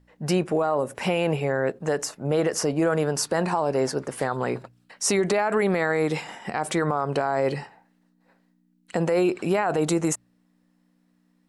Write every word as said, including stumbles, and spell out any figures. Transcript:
deep well of pain here that's made it so you don't even spend holidays with the family. So your dad remarried after your mom died. And they, yeah, they do these